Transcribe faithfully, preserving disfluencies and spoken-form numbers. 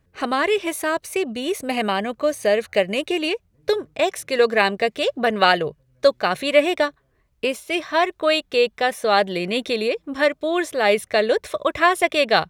हमारे हिसाब से बीस मेहमानों को सर्व करने के लिए तुम एक्स किलोग्राम का केक बनवा लो तो काफ़ी रहेगा। इससे हर कोई केक का स्वाद लेने के लिए भरपूर स्लाइस का लुत्फ़ उठा सकेगा।